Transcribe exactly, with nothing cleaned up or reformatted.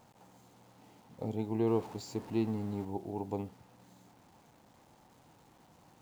регулировка сцепления нива урбан